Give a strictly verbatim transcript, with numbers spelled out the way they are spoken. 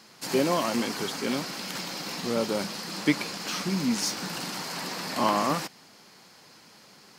Steno, I'm in Steno, where the big trees are.